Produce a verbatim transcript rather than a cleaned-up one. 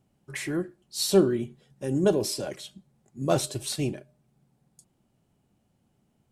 Berkshire, Surrey and Middlesex must have seen it.